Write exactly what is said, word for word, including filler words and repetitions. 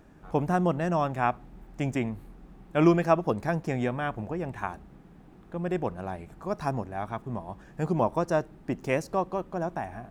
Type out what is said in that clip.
ผมทานหมดแน่นอนครับจริงๆแล้วรู้ไหมครับว่าผลข้างเคียงเยอะมากผมก็ยังทานก็ไม่ได้บ่นอะไรก็ทานหมดแล้วครับคุณหมองั้นคุณหมอก็จะปิดเคสก็ก็ก็แล้วแต่ฮะ